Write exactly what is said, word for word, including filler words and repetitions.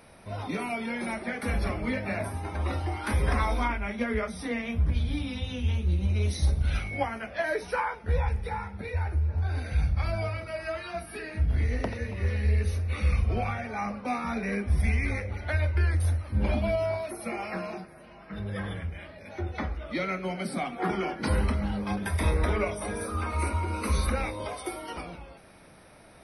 Yo, you ain't not paying attention. Wait there. I wanna hear you sing peace. Wanna hear champion, champion. I wanna hear you sing peace. While I'm balling feet. Hey, bitch. Oh, sir. You don't know me, song. Pull up. Pull up. Stop.